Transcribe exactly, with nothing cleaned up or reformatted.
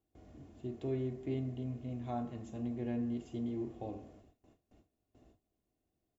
Sitoh Yih Pin Lee Kin Han and Sandrasegaran Sidney Woodhull